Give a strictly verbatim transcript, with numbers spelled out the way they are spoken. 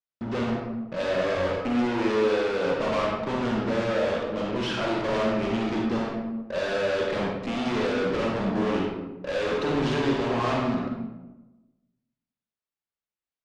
آه في طبعا كونان ده ملوش حل طبعا، جميل جدا. آه كان في دراجون بول، آه توم جيري طبعا